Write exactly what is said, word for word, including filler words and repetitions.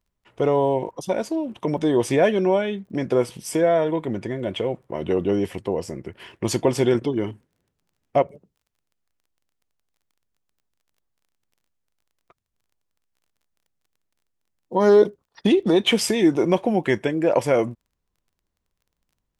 Pero, o sea, eso, como te digo, si hay o no hay, mientras sea algo que me tenga enganchado, ah, yo, yo disfruto bastante. No sé cuál sería el tuyo. Ah, pues, sí, de hecho sí, de- no es como que tenga, o sea,